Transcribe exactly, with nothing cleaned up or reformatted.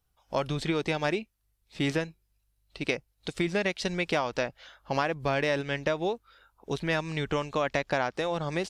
और दूसरी होती है हमारी फ्यूजन, ठीक है। तो फ्यूजन रिएक्शन में क्या होता है, हमारे बड़े एलिमेंट है वो, उसमें हम न्यूट्रॉन को अटैक कराते हैं और हमें